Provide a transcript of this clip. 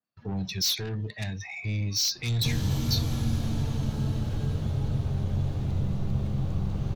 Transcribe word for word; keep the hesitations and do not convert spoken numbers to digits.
going to serve as his instrument.